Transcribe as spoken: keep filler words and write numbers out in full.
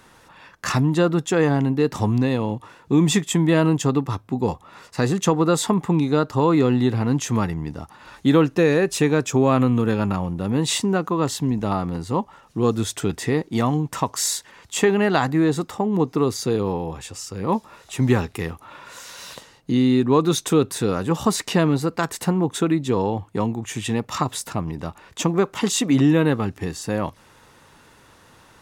감자도 쪄야 하는데 덥네요. 음식 준비하는 저도 바쁘고 사실 저보다 선풍기가 더 열일하는 주말입니다. 이럴 때 제가 좋아하는 노래가 나온다면 신날 것 같습니다 하면서 로드 스튜어트의 Young Turks 최근에 라디오에서 통 못 들었어요 하셨어요. 준비할게요. 이 로드 스튜어트 아주 허스키하면서 따뜻한 목소리죠. 영국 출신의 팝스타입니다. 천구백팔십일 년에 발표했어요.